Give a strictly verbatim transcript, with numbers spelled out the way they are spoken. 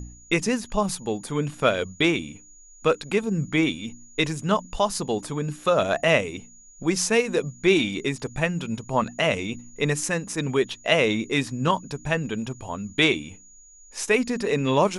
It is possible to infer B, but given B, it is not possible to infer A. We say that B is dependent upon A in a sense in which A is not dependent upon B. Stated in logical